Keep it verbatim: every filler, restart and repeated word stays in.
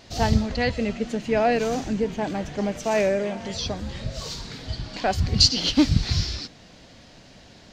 Wir zahlen im Hotel für eine Pizza vier Euro und hier zahlt man eins Komma zwei Euro und das ist schon krass günstig.